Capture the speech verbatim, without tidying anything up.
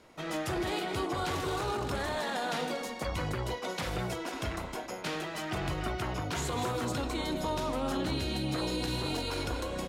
Someone's looking for a lead.